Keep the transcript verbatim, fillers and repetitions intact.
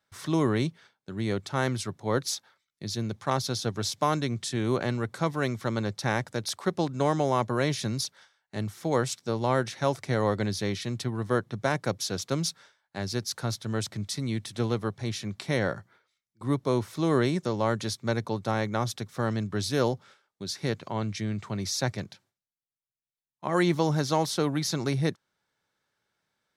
Fleury, the Rio Times reports, is in the process of responding to and recovering from an attack that's crippled normal operations and forced the large healthcare organization to revert to backup systems as its customers continue to deliver patient care. Grupo Fleury, the largest medical diagnostic firm in Brazil, was hit on June twenty-second. Our evil has also recently hit